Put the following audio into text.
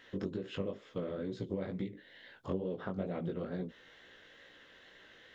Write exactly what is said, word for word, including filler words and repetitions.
كنت ضيف شرف آه، يوسف وهبي، هو ومحمد عبد الوهاب.